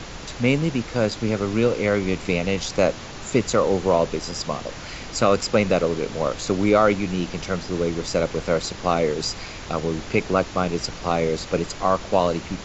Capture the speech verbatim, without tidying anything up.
mainly because we have a real area of advantage that fits our overall business model. So I'll explain that a little bit more. So we are unique in terms of the way we're set up with our suppliers, uh, where we pick like-minded suppliers, but it's our quality people